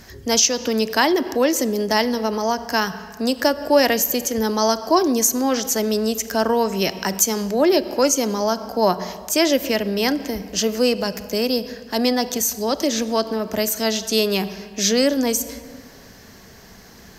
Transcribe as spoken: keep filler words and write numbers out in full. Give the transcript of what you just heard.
Насчет уникальной пользы миндального молока. Никакое растительное молоко не сможет заменить коровье, а тем более козье молоко. Те же ферменты, живые бактерии, аминокислоты животного происхождения, жирность,